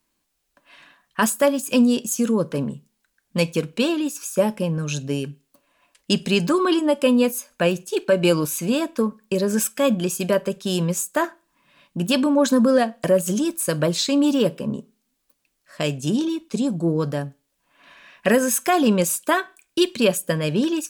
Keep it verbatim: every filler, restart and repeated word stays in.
Остались они сиротами, натерпелись всякой нужды и придумали, наконец, пойти по белу свету и разыскать для себя такие места, где бы можно было разлиться большими реками. Ходили три года. Разыскали места и приостановились